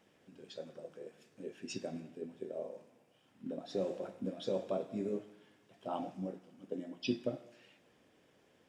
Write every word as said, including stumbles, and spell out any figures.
Entonces se ha notado que eh, físicamente hemos llegado demasiado, demasiados partidos, estábamos muertos, no teníamos chispa.